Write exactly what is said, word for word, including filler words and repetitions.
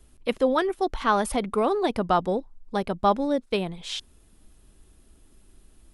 If the wonderful palace had grown like a bubble, like a bubble it vanished.